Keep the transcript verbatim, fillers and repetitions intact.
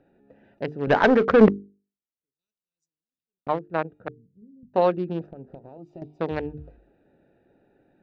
Es wurde angekündigt, Ausland können Vorliegen von Voraussetzungen